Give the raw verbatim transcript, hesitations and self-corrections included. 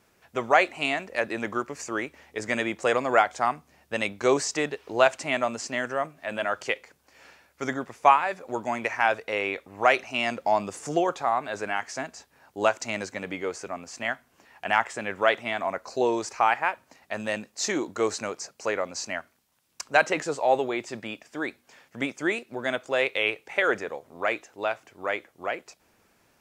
The right hand in the group of three is going to be played on the rack tom, then a ghosted left hand on the snare drum, and then our kick. For the group of five, we're going to have a right hand on the floor tom as an accent. Left hand is going to be ghosted on the snare. An accented right hand on a closed hi-hat, and then two ghost notes played on the snare. That takes us all the way to beat three. For beat three, we're going to play a paradiddle, right, left, right, right.